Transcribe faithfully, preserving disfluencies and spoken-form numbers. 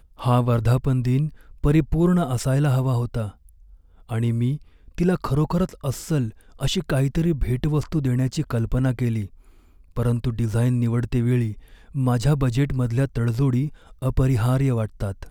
हा वर्धापनदिन परिपूर्ण असायला हवा होता आणि मी तिला खरोखरच अस्सल अशी काहीतरी भेटवस्तू देण्याची कल्पना केली, परंतु डिझाईन निवडतेवेळी माझ्या बजेटमधल्या तडजोडी अपरिहार्य वाटतात.